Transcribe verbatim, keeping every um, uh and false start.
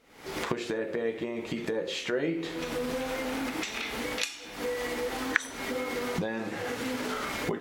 Push that back in, keep that straight. Then